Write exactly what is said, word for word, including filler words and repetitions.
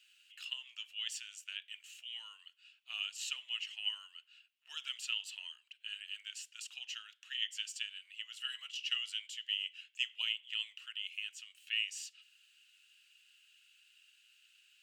become the voices that inform uh, so much harm were themselves harmed, and, and this, this culture pre-existed, and he was very much chosen to be the white, young, pretty, handsome face.